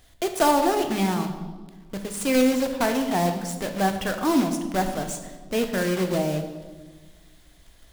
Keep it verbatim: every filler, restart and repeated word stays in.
"It's all right now." With a series of hearty hugs that left her almost breathless, they hurried away.